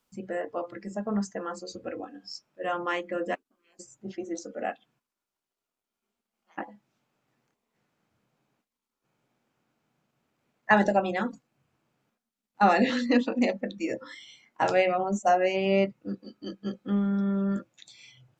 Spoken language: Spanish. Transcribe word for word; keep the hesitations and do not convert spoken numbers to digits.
príncipe del pop, porque saca unos temazos súper buenos. Pero Michael Jackson es difícil superar. Vale. Ah, me toca a mí, ¿no? Ah, vale, vale, me había perdido. A ver, vamos a ver. Mm, mm, mm, mm, mm.